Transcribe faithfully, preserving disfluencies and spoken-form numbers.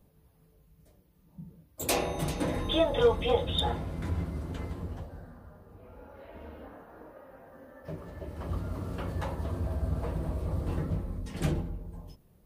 Piętro pierwsze.